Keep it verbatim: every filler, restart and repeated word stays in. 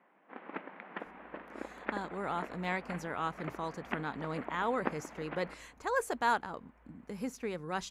Uh, we're off. Americans are often faulted for not knowing our history, but tell us about uh, the history of Russia.